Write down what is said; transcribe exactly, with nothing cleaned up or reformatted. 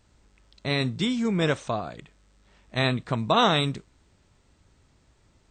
and dehumidified and combined